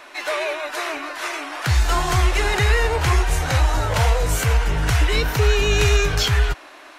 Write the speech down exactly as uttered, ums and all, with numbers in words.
Doğum günün kutlu olsun Refik.